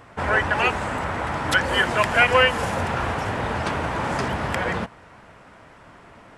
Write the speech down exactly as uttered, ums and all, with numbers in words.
Brake him up. Let's see yourself pedaling.